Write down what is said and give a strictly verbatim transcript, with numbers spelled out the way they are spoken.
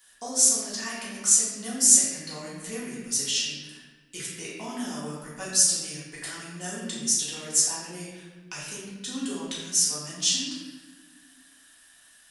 Also that I can accept no second or inferior position. If the honour were proposed to me of becoming known to Mister Torrid's family, I think two daughters were mentioned.